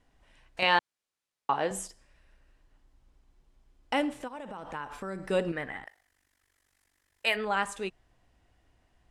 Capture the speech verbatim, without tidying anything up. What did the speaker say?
And I paused and thought about that for a good minute. And last week,